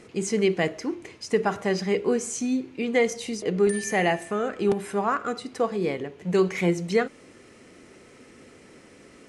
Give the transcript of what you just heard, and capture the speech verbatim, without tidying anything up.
Et ce n'est pas tout, je te partagerai aussi une astuce bonus à la fin et on fera un tutoriel. Donc reste bien.